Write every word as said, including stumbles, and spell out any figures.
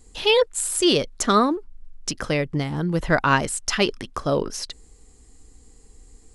"Can't see it, Tom," declared Nan, with her eyes tightly closed.